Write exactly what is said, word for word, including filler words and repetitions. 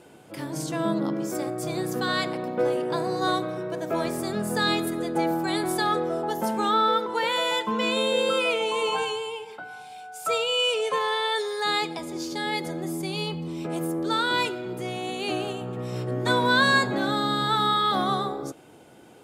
Come strong, I'll be satisfied. I can play along, but the voice inside says a different song. What's wrong with me? See the light as it shines on the sea. It's blinding, and no one knows.